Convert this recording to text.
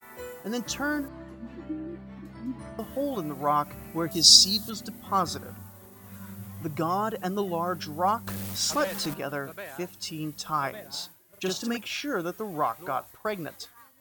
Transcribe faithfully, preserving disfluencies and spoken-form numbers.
and then turn the hole in the rock where his seed was deposited. The god and the large rock slept together fifteen times, just to make sure that the rock got pregnant.